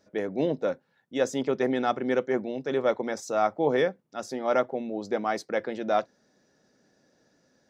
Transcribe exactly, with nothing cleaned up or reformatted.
pergunta, e assim que eu terminar a primeira pergunta, ele vai começar a correr. A senhora, como os demais pré-candidatos,